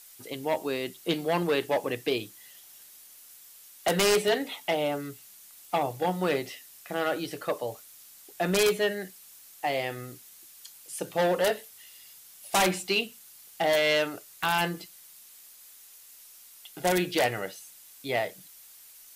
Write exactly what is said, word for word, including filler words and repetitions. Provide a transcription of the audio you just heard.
in what word, in one word, what would it be? Amazing. Um, oh, one word. Can I not use a couple? Amazing. Um, supportive. Feisty. Um, and very generous. Yeah.